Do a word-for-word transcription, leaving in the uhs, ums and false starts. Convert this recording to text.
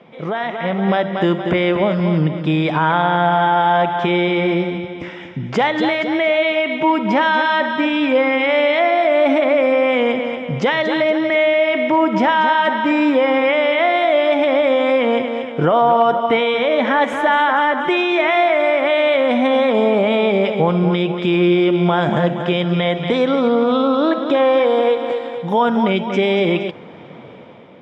रहमत पे उनकी आंखें जलने बुझा दिए, जलने बुझा दिए, रोते हंसा दिए, उनकी महकिन दिल के गुनचे